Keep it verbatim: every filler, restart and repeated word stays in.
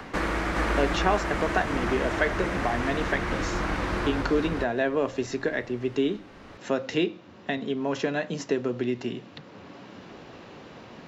A child's appetite may be affected by many factors, including their level of physical activity, fatigue, and emotional instability.